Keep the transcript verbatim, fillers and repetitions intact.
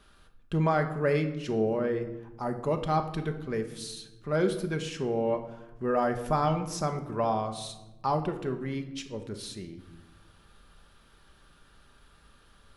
To my great joy, I got up to the cliffs, close to the shore, where I found some grass out of the reach of the sea.